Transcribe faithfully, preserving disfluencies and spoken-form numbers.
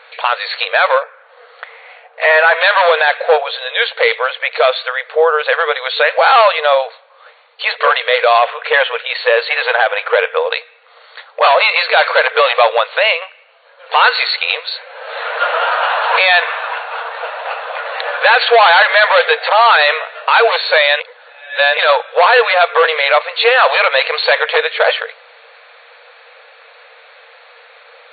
Ponzi scheme ever. And I remember when that quote was in the newspapers because the reporters, everybody was saying, well, you know, he's Bernie Madoff. Who cares what he says? He doesn't have any credibility. Well, he's got credibility about one thing, Ponzi schemes. And that's why I remember at the time I was saying that, you know, why do we have Bernie Madoff in jail? We ought to make him Secretary of the Treasury.